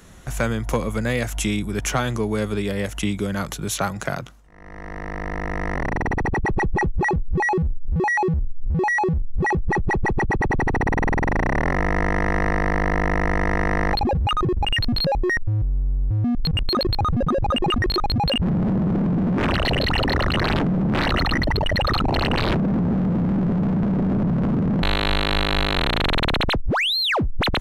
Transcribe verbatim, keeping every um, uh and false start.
F M input of an A F G with a triangle wave of the A F G going out to the sound card.